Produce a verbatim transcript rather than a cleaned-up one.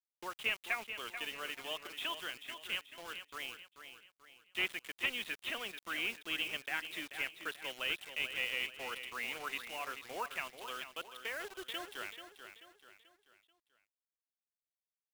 We're camp counselors getting ready to welcome children to Camp Forest Green. Jason continues his killing spree, leading him back to Camp Crystal Lake, a k a. Forest Green, where he slaughters more counselors but spares the children.